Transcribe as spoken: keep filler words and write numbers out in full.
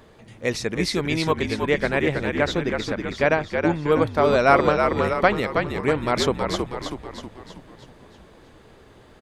El servicio mínimo que tendría Canarias en el caso de que se aplicara un nuevo estado de alarma en España, como ocurrió en marzo por marzo.